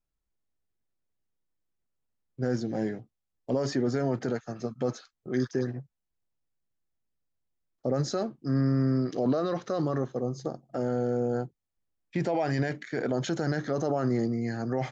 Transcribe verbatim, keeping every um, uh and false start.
لازم، ايوه. خلاص، يبقى زي ما قلت لك هنظبطها. وايه تاني؟ فرنسا. امم والله انا رحتها مره فرنسا. آه في طبعا هناك الانشطه هناك، لا طبعا يعني هنروح